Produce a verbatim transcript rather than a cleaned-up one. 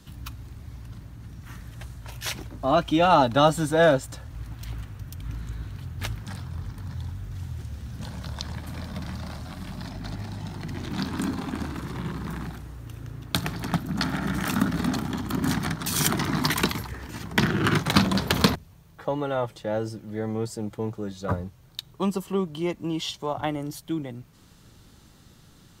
Ach ja, das ist es. Kommen auf, Chaz, wir müssen pünktlich sein. Unser Flug geht nicht vor einen Stunden.